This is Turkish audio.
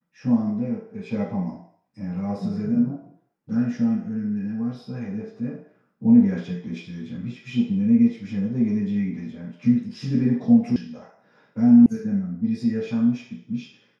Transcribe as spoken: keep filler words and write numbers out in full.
Şu anda e, şey yapamam. Yani rahatsız edemem. Ben şu an önümde ne varsa hedefte onu gerçekleştireceğim. Hiçbir şekilde ne geçmişe ne de geleceğe gideceğim. Çünkü ikisi de beni kontrol dışında. Ben onu edemem. Birisi yaşanmış bitmiş.